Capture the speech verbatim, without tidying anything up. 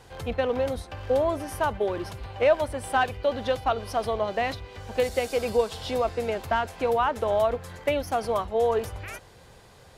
em pelo menos onze sabores. Eu, você sabe que todo dia eu falo do Sazon Nordeste, porque ele tem aquele gostinho apimentado que eu adoro. Tem o Sazon Arroz,